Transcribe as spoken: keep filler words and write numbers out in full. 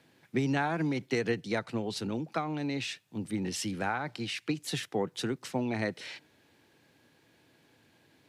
Wie er mit dieser Diagnose umgegangen ist und wie er seinen Weg in Spitzensport zurückgefunden hat.